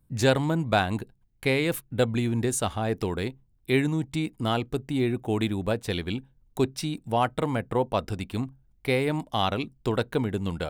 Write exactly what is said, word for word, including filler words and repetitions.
German bank കെഎഫ്ഡബ്ല്യുവിന്റെ സഹായത്തോടെ എഴുന്നൂറ്റി നാല്പത്തിയേഴ് കോടി രൂപ ചെലവിൽ കൊച്ചി വാട്ടർ മെട്രോ പദ്ധതിക്കും കെഎംആർഎൽ തുടക്കമിടുന്നുണ്ട്.